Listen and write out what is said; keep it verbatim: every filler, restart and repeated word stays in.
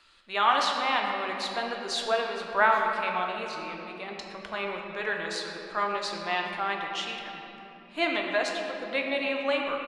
The honest man who had expended the sweat of his brow became uneasy and began to complain with bitterness of the proneness of mankind to cheat him, him invested with the dignity of labor.